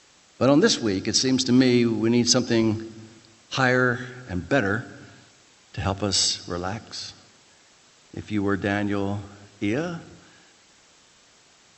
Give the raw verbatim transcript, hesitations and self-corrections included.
But on this week, it seems to me we need something higher and better to help us relax. If you were Daniel Ea,